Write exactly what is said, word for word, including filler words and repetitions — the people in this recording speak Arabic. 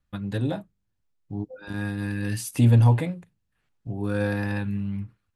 مانديلا وستيفن هوكينج و